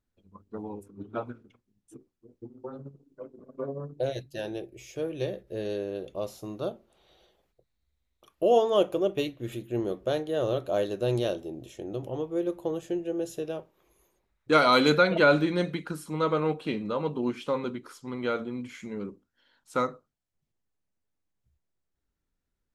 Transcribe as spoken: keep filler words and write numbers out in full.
Evet yani şöyle e, aslında o onun hakkında pek bir fikrim yok. Ben genel olarak aileden geldiğini düşündüm. Ama böyle konuşunca mesela Ya aileden geldiğinin bir kısmına ben okeyim de ama doğuştan da bir kısmının geldiğini düşünüyorum. Sen